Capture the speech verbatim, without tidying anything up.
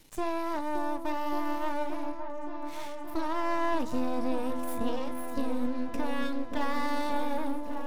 Der Wald, freue dich, Häschen kommt bald.